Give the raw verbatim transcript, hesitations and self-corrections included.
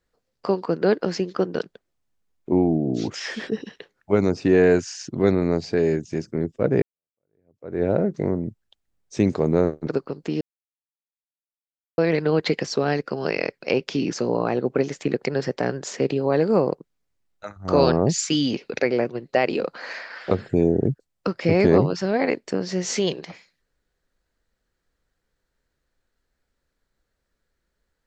¿Con condón o sin condón? Uf. Bueno, si es, bueno, no sé, si es con mi pareja, pareja con, sin condón. Acuerdo contigo, de noche casual, como de X o algo por el estilo que no sea tan serio o algo, con Ajá, sí, reglamentario. ok, Ok, ok. vamos a ver, entonces sin.